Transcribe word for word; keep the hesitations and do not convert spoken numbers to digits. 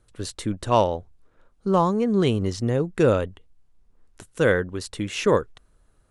It was too tall. Long and lean is no good. The third was too short.